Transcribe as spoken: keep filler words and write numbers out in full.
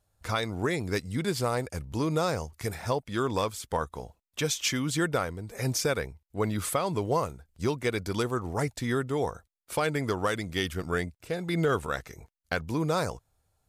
Kind ring that you design at Blue Nile can help your love sparkle. Just choose your diamond and setting. When you've found the one, you'll get it delivered right to your door. Finding the right engagement ring can be nerve-wracking. At Blue Nile,